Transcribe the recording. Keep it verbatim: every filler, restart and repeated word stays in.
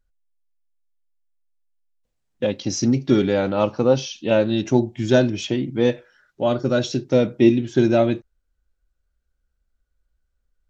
Ya kesinlikle öyle yani arkadaş yani çok güzel bir şey ve bu arkadaşlık da belli bir süre devam